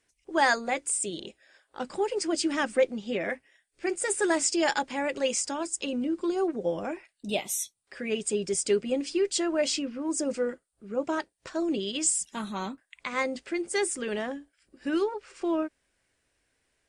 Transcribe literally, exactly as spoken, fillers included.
Well, let's see. According to what you have written here, Princess Celestia apparently starts a nuclear war. Yes. Creates a dystopian future where she rules over robot ponies. Uh-huh. And Princess Luna, who, for